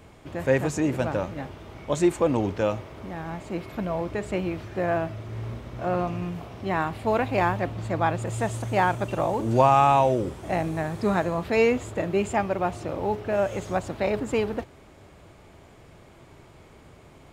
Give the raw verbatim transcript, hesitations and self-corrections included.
vijf was zevende. Ja. Was heeft genoten? Ja, ze heeft genoten. Ze heeft, uh, um, ja, vorig jaar ze waren ze zestig jaar getrouwd. Wauw. En uh, toen hadden we een feest. In december was ze ook, uh, was ze vijfenzeventig.